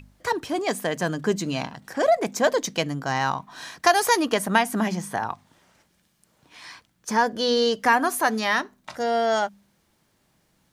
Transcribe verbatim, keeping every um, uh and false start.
한 편이었어요. 저는 그중에. 그런데 저도 죽겠는 거예요. 간호사님께서 말씀하셨어요. 저기 간호사님 그